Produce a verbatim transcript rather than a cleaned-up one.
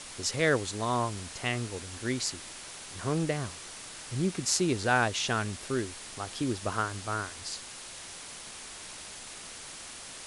His hair was long and tangled and greasy, and hung down, and you could see his eyes shining through like he was behind vines.